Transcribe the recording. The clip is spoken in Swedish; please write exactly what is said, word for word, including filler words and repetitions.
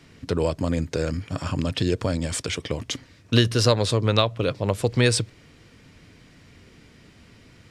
Då att man inte hamnar tio poäng efter såklart. Lite samma sak med Napoli. Man har fått med sig